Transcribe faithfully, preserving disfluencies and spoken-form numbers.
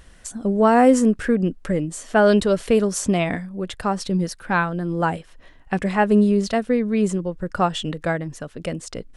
A wise and prudent prince fell into a fatal snare, which cost him his crown and life, after having used every reasonable precaution to guard himself against it.